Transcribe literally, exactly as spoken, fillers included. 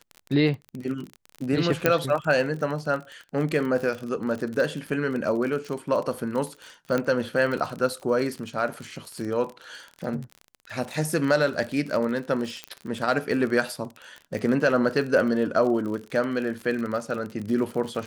ليه؟ دي الم دي ليه شايف المشكلة مشكلة؟ بصراحة، لإن أنت مثلًا ممكن ما تحض ما تبدأش الفيلم من أوله، تشوف لقطة في النُص، فأنت مش فاهم الأحداث كويس، مش عارف الشخصيات، فأنت إمم. هتحس بملل أكيد، أو إن أنت مش مش عارف إيه اللي بيحصل. لكن أنت لمّا تبدأ من الأول وتكمّل الفيلم مثلًا، تدّي له فرصة